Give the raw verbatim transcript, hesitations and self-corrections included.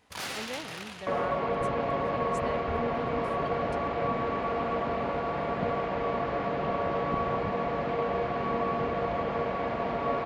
And then there are lots of other things that wouldn't even fit into the